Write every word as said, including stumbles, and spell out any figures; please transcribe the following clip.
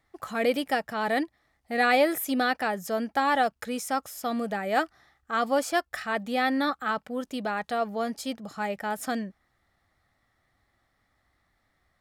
खडेरीका कारण रायलसीमाका जनता र कृषक समुदाय आवश्यक खाद्यान्न आपूर्तिबाट वञ्चित भएका छन्।